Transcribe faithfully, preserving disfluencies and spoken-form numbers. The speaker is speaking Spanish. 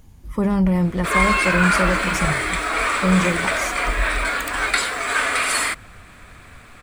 Fueron reemplazados por un solo personaje, Angel Dust.